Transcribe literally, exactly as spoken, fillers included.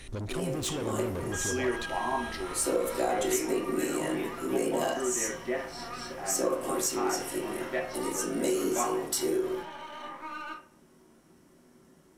Then come yeah, this way like with your light. So if God just made man who made us, so of course he was a female. And it's amazing too.